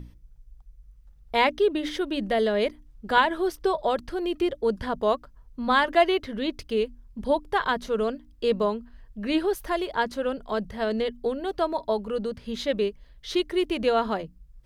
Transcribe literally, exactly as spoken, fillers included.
একই বিশ্ববিদ্যালয়ের গার্হস্থ্য অর্থনীতির অধ্যাপক মার্গারেট রিডকে ভোক্তা আচরণ এবং গৃহস্থালি আচরণ অধ্যয়নের অন্যতম অগ্রদূত হিসেবে স্বীকৃতি দেওয়া হয়।